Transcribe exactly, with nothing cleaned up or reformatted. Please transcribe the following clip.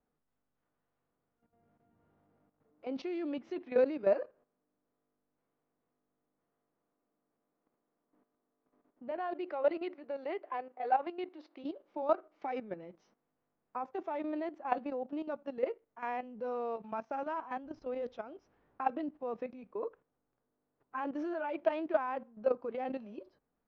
Ensure you mix it really well. Then I'll be covering it with a lid and allowing it to steam for five minutes. After five minutes, I'll be opening up the lid and the masala and the soya chunks have been perfectly cooked. And this is the right time to add the coriander leaves.